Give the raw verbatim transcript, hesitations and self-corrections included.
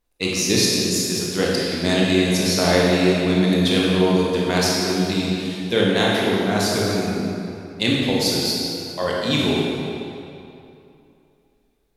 existence is a threat to humanity and society and women in general, their masculinity, their natural masculine impulses are evil.